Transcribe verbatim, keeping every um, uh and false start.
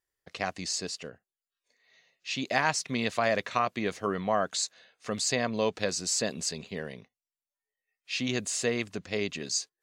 Kathy's sister. She asked me if I had a copy of her remarks from Sam Lopez's sentencing hearing. She had saved the pages,